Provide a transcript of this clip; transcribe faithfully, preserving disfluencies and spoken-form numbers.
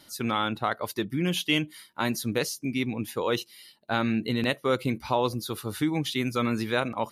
nationalen Tag auf der Bühne stehen, einen zum Besten geben und für euch ähm, in den Networking-Pausen zur Verfügung stehen, sondern sie werden auch